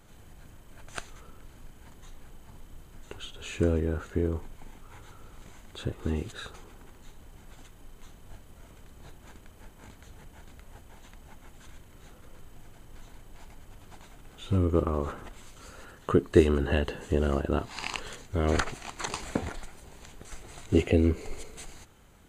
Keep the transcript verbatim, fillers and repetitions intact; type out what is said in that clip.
just to show you a few techniques. So we've got our quick demon head, you know, like that. Now you can